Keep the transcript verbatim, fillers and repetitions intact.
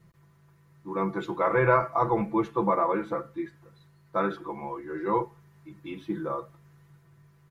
Durante su carrera ha compuesto para varios artistas, tales como JoJo y Pixie Lott.